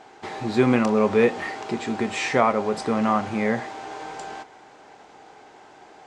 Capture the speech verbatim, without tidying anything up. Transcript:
zoom in a little bit, get you a good shot of what's going on here.